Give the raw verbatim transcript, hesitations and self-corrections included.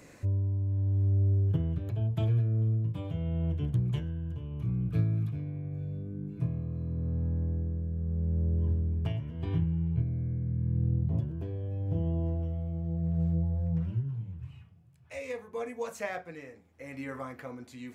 Hey everybody, what's happening? Andy Irvine coming to you